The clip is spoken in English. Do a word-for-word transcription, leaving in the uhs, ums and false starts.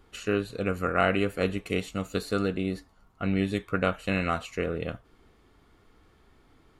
lectures at a variety of educational facilities on music production in Australia.